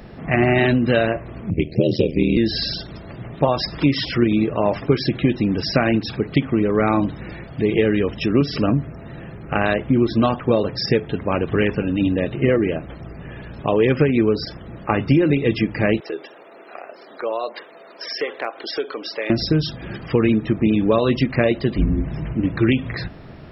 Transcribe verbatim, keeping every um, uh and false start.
And uh, because of his past history of persecuting the saints, particularly around the area of Jerusalem, uh, he was not well accepted by the brethren in that area. However, he was ideally educated. Uh, God set up the circumstances for him to be well educated in, in the Greek